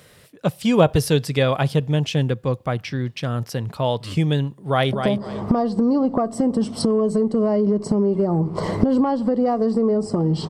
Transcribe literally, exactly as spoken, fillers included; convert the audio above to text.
A few episodes ago, I had mentioned a book by Drew Johnson called Human Rights. Mais de mil e quatrocentas pessoas em toda a ilha de São Miguel, nas mais variadas dimensões.